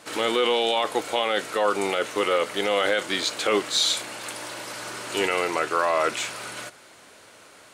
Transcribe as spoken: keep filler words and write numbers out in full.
My little aquaponic garden I put up. You know, I have these totes, you know, in my garage.